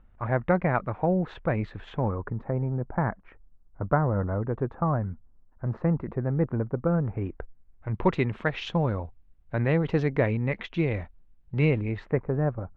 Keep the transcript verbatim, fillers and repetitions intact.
I have dug out the whole space of soil containing the patch, a barrow load at a time, and sent it to the middle of the burn heap, and put in fresh soil, and there it is again next year, nearly as thick as ever.